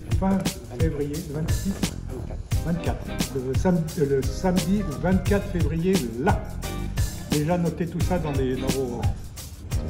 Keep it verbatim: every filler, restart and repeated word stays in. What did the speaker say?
Fin février, vingt-six, vingt-quatre. Le samedi, le samedi vingt-quatre février, là. Déjà notez tout ça dans, les, dans vos...